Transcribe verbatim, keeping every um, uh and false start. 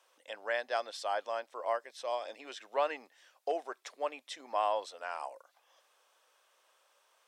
and ran down the sideline for Arkansas, and he was running over twenty-two miles an hour.